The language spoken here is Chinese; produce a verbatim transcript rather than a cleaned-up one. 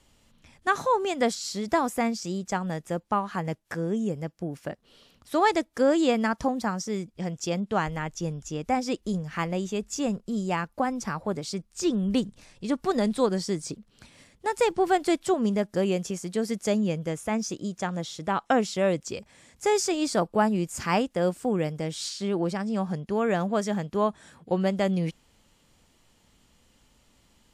那后面的十到三十一章呢，则包含了格言的部分。所谓的格言呢，通常是很简短啊、简洁，但是隐含了一些建议呀、啊、观察或者是禁令，也就不能做的事情。那这部分最著名的格言，其实就是箴言的三十一章的十到二十二节。这是一首关于才德妇人的诗，我相信有很多人，或是很多我们的女